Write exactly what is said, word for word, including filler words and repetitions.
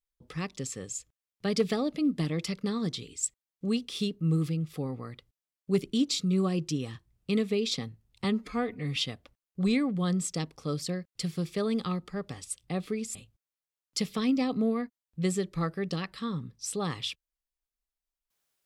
practices. By developing better technologies, we keep moving forward. With each new idea, innovation, and partnership, we're one step closer to fulfilling our purpose every day. To find out more, visit parker dot com slash